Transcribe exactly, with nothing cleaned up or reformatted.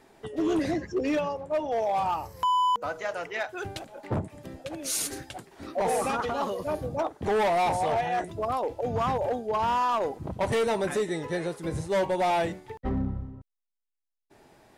谁呀？难道我啊？打架打架！哦，别闹别闹别闹！跟我啊！哇哦哦哇哦哦哇哦 ！OK， 那我们这一个影片就这边结束喽，拜拜。